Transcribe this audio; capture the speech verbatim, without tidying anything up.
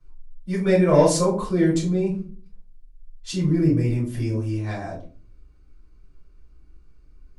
You've made it all so clear to me. She really made him feel he had.